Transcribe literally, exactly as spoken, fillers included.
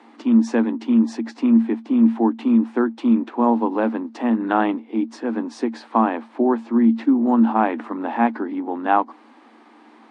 fifteen, seventeen, sixteen, fifteen, fourteen, thirteen, twelve, eleven, ten, nine, eight, seven, six, five, four, three, two, one. Hide from the hacker. He will now